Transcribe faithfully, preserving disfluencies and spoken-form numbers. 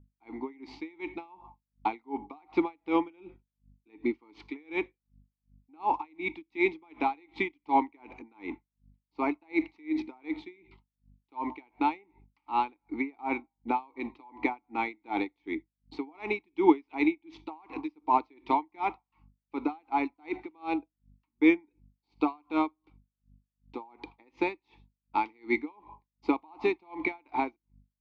I'm going to save it now. I'll go back to my terminal. Let me first clear it. Now I need to change my directory to Tomcat nine. So I'll type change directory Tomcat nine, and we are now in Tomcat nine directory. So what I need to do is I need to start this Apache Tomcat. For that I'll type command bin startup dot sh, and here we go. So Apache Tomcat has